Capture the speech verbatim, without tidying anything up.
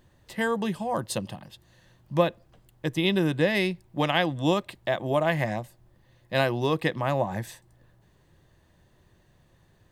terribly hard sometimes. But at the end of the day, when I look at what I have and I look at my life,